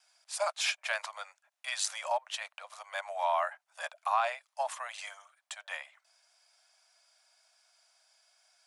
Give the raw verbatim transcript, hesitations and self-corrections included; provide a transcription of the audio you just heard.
Such, gentlemen, is the object of the memoir that I offer you today.